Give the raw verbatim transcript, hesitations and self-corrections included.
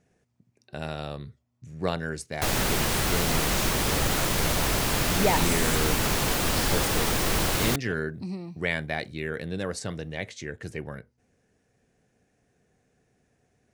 um, runners that yes. year injured mm-hmm. ran that year, and then there were some the next year because they weren't